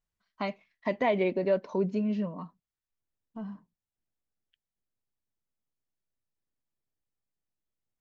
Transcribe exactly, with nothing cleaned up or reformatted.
还还戴着一个叫头巾是吗？啊，